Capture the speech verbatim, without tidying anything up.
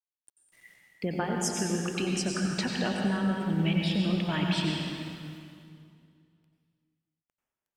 Der Balzflug dient zur Kontaktaufnahme von Männchen und Weibchen.